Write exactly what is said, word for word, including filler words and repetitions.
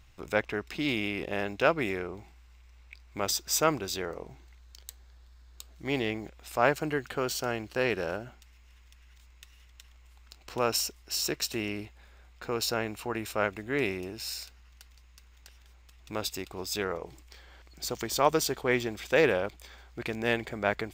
vector p and w must sum to zero, meaning five hundred cosine theta plus sixty cosine forty-five degrees must equal zero. So if we solve this equation for theta, we can then come back and